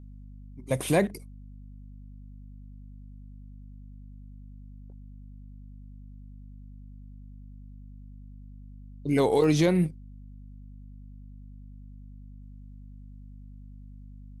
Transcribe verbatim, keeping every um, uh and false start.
بلاك فلاج. اللي هو اوريجن.